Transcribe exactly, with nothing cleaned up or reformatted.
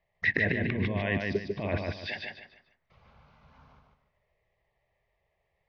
that provides us